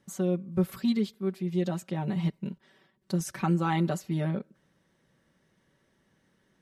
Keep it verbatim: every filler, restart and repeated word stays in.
befriedigt wird, wie wir das gerne hätten. Das kann sein, dass wir